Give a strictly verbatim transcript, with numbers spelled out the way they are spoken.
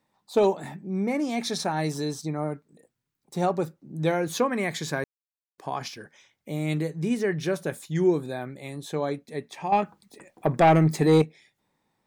So many exercises, you know, to help with, there are so many exercises for posture, and these are just a few of them. And so I, I talked about them today